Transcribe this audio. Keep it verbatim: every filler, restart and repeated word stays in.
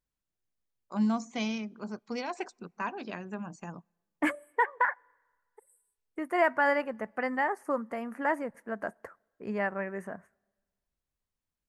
O no sé, o sea, ¿pudieras explotar o ya es demasiado? Sí estaría padre que te prendas, fum, te inflas y explotas tú. Y ya regresas.